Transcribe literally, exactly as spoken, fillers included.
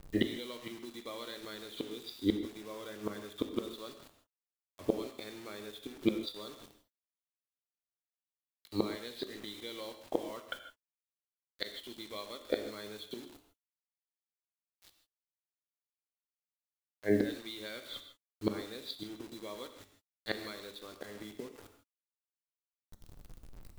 integral of u to the power n minus two is u to the power n minus two plus one upon n minus two plus one minus integral of cot x to the power n minus two, and then we have minus u to the power n minus one, and we put